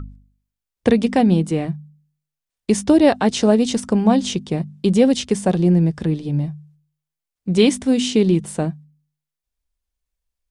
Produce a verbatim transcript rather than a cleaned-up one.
Трагикомедия. История о человеческом мальчике и девочке с орлиными крыльями. Действующие лица.